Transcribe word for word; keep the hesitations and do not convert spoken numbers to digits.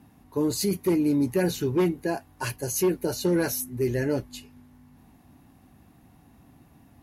Consiste en limitar sus ventas hasta ciertas horas de la noche.